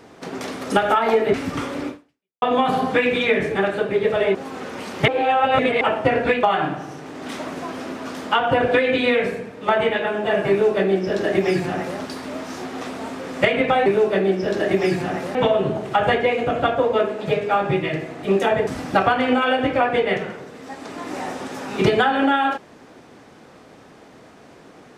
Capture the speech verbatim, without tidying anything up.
na tayo almost twenty years na nagsubidyo pala after twenty months. After twenty years, madinagamdan dilugan minsan sa dimesa. ninety-five dilugan minsan sa dimesa. At sa dyan itaptatugon, ijeng cabinet. In cabinet, napaninalan di cabinet. Itinala na